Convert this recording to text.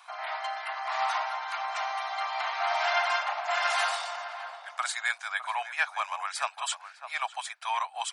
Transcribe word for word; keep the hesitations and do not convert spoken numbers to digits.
El presidente de Colombia, Juan Manuel Santos, y el opositor Oscar